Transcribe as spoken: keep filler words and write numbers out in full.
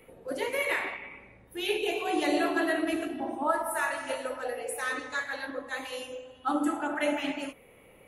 हो जाता है ना। फिर देखो येलो कलर में तो बहुत सारे येलो कलर है, साड़ी का कलर होता है, हम जो कपड़े पहनते